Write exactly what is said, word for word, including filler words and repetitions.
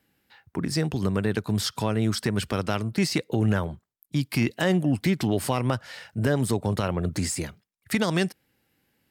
Por exemplo, na maneira como se escolhem os temas para dar notícia ou não, e que ângulo, título ou forma damos ao contar uma notícia. Finalmente,